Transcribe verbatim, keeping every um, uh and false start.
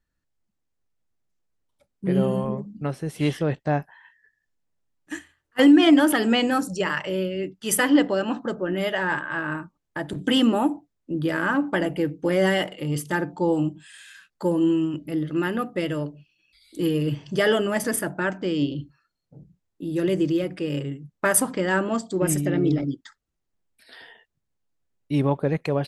pero Mm, no sé si eso está... Al menos, al menos ya, eh, quizás le podemos proponer a, a- a tu primo, ya, para que pueda eh, estar con, con el hermano, pero eh, ya lo nuestro es aparte y, y yo le diría que pasos que damos, tú vas a estar a mi ¿Y, ladito. y vos querés que vaya